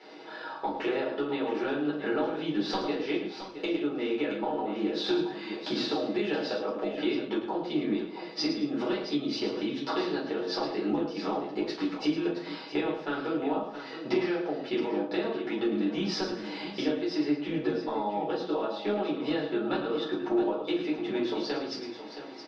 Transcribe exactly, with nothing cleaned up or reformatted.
En clair, donner aux jeunes l'envie de s'engager et donner également l'envie à ceux qui sont déjà sapeurs-pompiers de continuer. C'est une vraie initiative très intéressante et motivante, explique-t-il. Et enfin, Benoît, déjà pompier volontaire depuis deux mille dix, il a fait ses études en restauration, il vient de Manosque pour effectuer son service